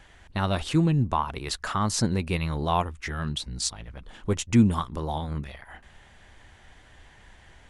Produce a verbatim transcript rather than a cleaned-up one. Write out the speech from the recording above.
Now, the human body is constantly getting a lot of germs inside of it, which do not belong there.